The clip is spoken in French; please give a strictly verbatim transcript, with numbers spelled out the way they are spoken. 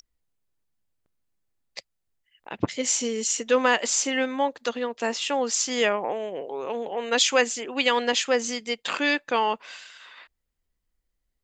Après, c'est c'est dommage, c'est le manque d'orientation aussi. euh, On, on, on a choisi, oui, on a choisi des trucs.